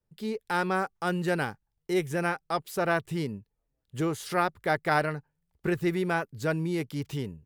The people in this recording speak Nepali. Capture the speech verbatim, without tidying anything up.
उनकी आमा अञ्जना एकजना अप्सरा थिइन् जो श्रापका कारण पृथ्वीमा जन्मिएकी थिइन्।